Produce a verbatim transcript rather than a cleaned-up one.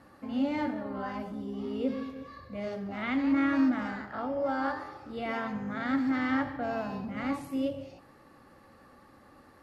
Bismillahirrahmanirrahim. Dengan nama Allah yang Maha Pengasih